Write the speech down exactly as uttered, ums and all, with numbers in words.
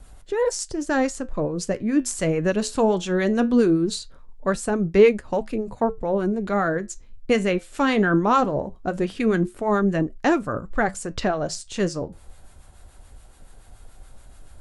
Just as I suppose that you'd say that a soldier in the Blues, or some big hulking corporal in the Guards, is a finer model of the human form than ever Praxiteles chiseled.